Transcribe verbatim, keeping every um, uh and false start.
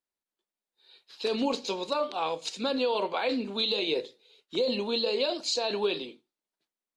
Tamurt tebḍa ɣef tmanya u rebεin n lwilayat, yal lwilaya tesεa lwali.